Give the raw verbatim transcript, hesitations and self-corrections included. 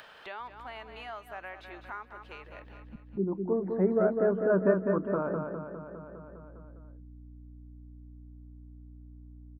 Don't plan meals that are too complicated. बिल्कुल सही बात है, उसका इफेक्ट होता है।